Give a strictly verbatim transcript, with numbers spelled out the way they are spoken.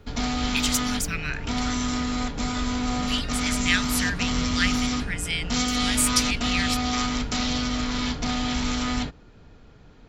It just blows my mind. Weems is now serving life in prison plus ten years.